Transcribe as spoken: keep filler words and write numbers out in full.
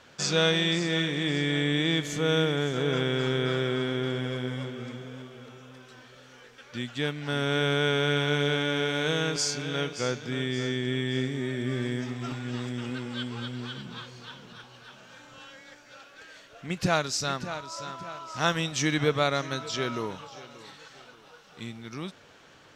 ضعیفه دیگه مثل قدیم میترسم همینجوری ببرمت جلو این روز